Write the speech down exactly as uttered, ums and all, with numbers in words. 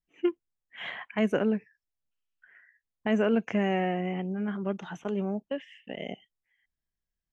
عايزه اقول لك عايزه اقول لك آه، يعني انا برضو حصل لي موقف.